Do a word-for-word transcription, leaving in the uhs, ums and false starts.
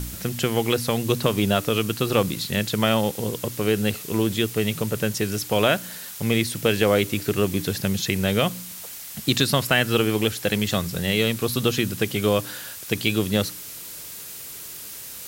tym, czy w ogóle są gotowi na to, żeby to zrobić, nie? Czy mają odpowiednich ludzi, odpowiednie kompetencje w zespole, bo mieli super dział I T, który robił coś tam jeszcze innego i czy są w stanie to zrobić w ogóle w cztery miesiące, nie? I oni po prostu doszli do takiego, do takiego wniosku,